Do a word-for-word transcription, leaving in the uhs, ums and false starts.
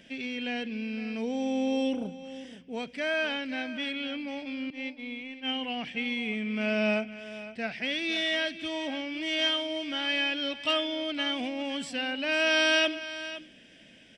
إلى النور وكان بالمؤمنين رحيما تحيتهم يوم يلقونه سلام